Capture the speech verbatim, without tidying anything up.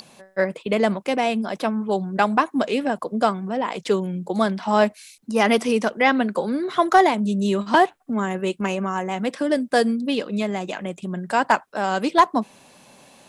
thì đây là một cái bang ở trong vùng Đông Bắc Mỹ và cũng gần với lại trường của mình thôi. Dạo này thì thật ra mình cũng không có làm gì nhiều hết ngoài việc mày mò làm mấy thứ linh tinh. Ví dụ như là dạo này thì mình có tập uh, viết lách một